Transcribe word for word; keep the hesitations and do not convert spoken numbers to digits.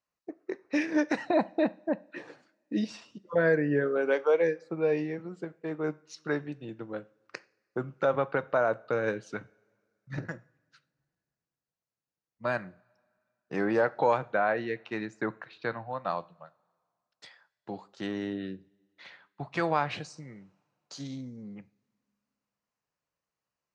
Ixi Maria, mano, agora essa daí você pegou desprevenido, mano. Eu não estava preparado pra essa. Mano, eu ia acordar e ia querer ser o Cristiano Ronaldo, mano. Porque. Porque eu acho assim que.